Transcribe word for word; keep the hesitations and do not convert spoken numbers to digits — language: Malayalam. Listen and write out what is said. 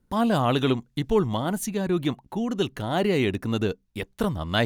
പല ആളുകളും ഇപ്പോൾ മാനസികാരോഗ്യം കൂടുതൽ കാര്യായി എടുക്കുന്നത് എത്ര നന്നായി.